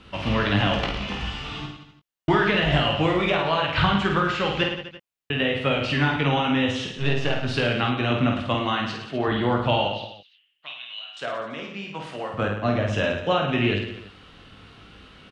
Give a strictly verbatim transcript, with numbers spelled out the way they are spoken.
And we're going to help. We're going to help. Where we got a lot of controversial things today, folks. You're not going to want to miss this episode, and I'm going to open up the phone lines for your calls. Probably in the last hour, maybe before, but like I said, a lot of videos.